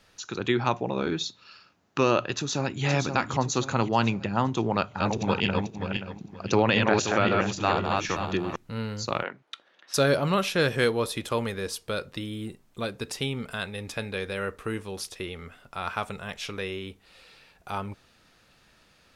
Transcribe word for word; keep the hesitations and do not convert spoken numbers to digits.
because I do have one of those. But it's also like, yeah, but that console's kind of winding down. Don't want to add to it, you know. I don't want to invest further into that. I'm sure I do. Mm. So, so I'm not sure who it was who told me this, but the like the team at Nintendo, their approvals team, uh, haven't actually um,